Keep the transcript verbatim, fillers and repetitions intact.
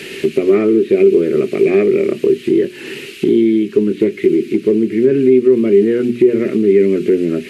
Trataba de algo, era la palabra, la poesía, y comencé a escribir. Y por mi primer libro, Marinero en Tierra, me dieron el Premio Nacional.